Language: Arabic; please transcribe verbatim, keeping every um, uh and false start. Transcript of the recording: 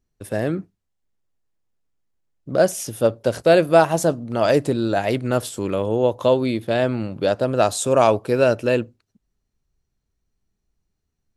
فاهم؟ بس فبتختلف بقى حسب نوعية اللعيب نفسه. لو هو قوي فاهم وبيعتمد على السرعة وكده هتلاقي ال-